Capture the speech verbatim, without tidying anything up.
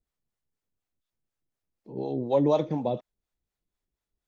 तो world war की हम बात